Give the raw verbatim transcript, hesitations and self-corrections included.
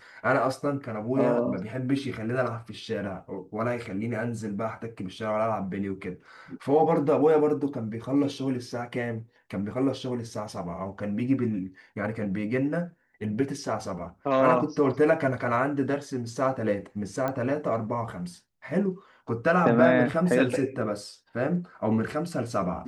انا اصلا كان ابويا ما اه. بيحبش يخليني العب في الشارع، ولا يخليني انزل بقى احتك بالشارع ولا العب بيلي وكده. فهو برضه ابويا برضه كان بيخلص شغل الساعه كام، كان بيخلص شغل الساعه سبعة، او كان بيجي بال... يعني كان بيجي لنا البيت الساعه سبعة. انا اه. كنت قلت لك انا كان عندي درس من الساعه تلاتة، من الساعه تلاتة اربعة خمسة، حلو. كنت العب بقى من تمام، خمسة ل حلو. ستة بس، فاهم، او من خمسة ل سبعة.